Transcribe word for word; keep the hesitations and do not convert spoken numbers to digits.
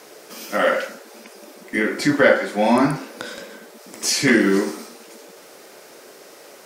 Alright. Two practice. One, two.